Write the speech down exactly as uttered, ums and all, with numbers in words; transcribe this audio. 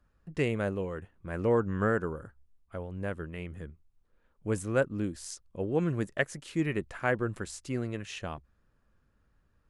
Good day, my lord, my lord murderer, I will never name him, was let loose. A woman was executed at Tyburn for stealing in a shop.